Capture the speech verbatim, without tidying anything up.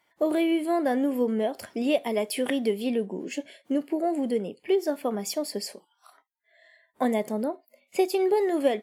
aurait eu vent d'un nouveau meurtre lié à la tuerie de Villegouge, nous pourrons vous donner plus d'informations ce soir. En attendant, c'est une bonne nouvelle